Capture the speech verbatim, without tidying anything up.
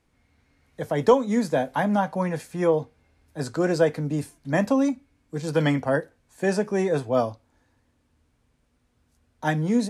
If I don't use that, I'm not going to feel as good as I can be mentally, which is the main part, physically as well. I'm using